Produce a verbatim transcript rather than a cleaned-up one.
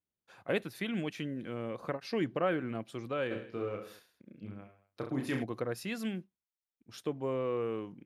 А этот фильм очень, э, хорошо и правильно обсуждает, э, м, такую тему, как расизм, чтобы